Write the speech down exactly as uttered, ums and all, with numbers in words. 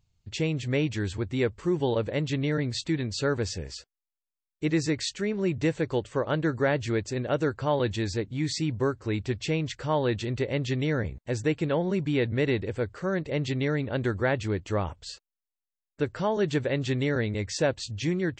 change majors with the approval of Engineering Student Services. It is extremely difficult for undergraduates in other colleges at U C Berkeley to change college into engineering, as they can only be admitted if a current engineering undergraduate drops. The College of Engineering accepts junior